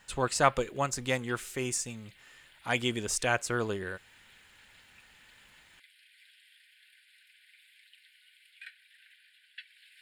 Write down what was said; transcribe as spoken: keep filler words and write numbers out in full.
this works out. But once again, you're facing, I gave you the stats earlier.